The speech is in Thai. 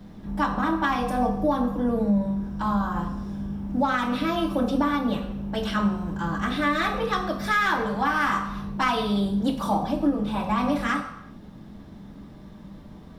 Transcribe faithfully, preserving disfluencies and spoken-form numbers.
กลับบ้านไปจะรบกวนคุณลุงวานให้คนที่บ้านเนี่ยไปทำอาหารไปทำกับข้าวหรือว่าไปหยิบของให้คุณลุงแทนได้ไหมคะ